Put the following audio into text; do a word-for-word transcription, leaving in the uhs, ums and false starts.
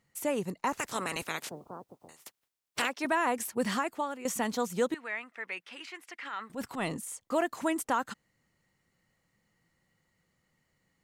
safe, and ethical manufacturing practices. Pack your bags with high-quality essentials you'll be wearing for vacations to come with Quince. Go to quince dot com.